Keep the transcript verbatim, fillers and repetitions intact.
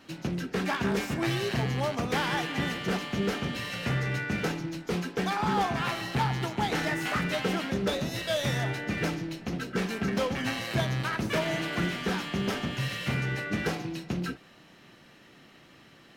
got a sweet woman like me. Oh, I love the way you suck it to me, baby. You know you set my soul free.